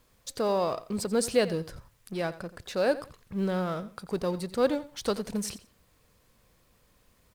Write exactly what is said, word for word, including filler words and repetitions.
что ну, за мной следует. Я как человек на какую-то аудиторию что-то транслирую.